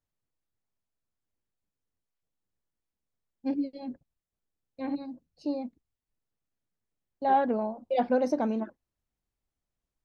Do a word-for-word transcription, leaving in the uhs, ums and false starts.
Ujú, ujú, sí, claro. Y las flores se caminan.